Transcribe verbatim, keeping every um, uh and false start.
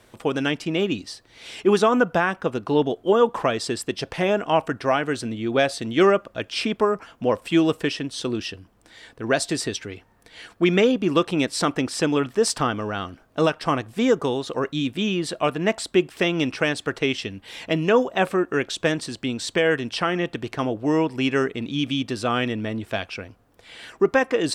before the nineteen eighties. It was on the back of the global oil crisis that Japan offered drivers in the U S and Europe a cheaper, more fuel-efficient solution. The rest is history. We may be looking at something similar this time around. Electronic vehicles, or E Vs, are the next big thing in transportation, and no effort or expense is being spared in China to become a world leader in E V design and manufacturing. Rebecca is